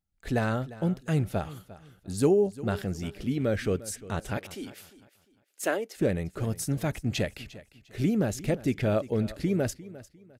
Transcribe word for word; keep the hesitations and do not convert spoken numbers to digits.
Klar und einfach. So machen Sie Klimaschutz attraktiv. Zeit für einen kurzen Faktencheck. Klimaskeptiker und Klimas...